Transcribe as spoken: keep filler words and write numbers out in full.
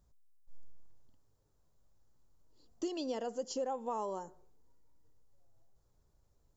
ты меня разочаровала